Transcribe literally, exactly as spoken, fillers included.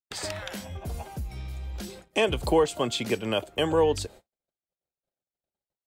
And of course, once you get enough emeralds